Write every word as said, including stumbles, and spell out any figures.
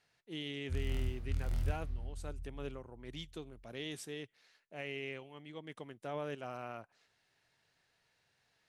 eh, de, de Navidad, ¿no? O sea, el tema de los romeritos, me parece. Eh, un amigo me comentaba de la